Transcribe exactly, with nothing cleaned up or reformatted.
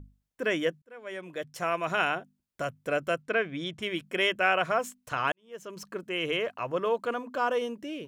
यत्र यत्र वयं गच्छामः तत्र तत्र वीथिविक्रेतारः स्थानीयसंस्कृतेः अवलोकनं कारयन्ति।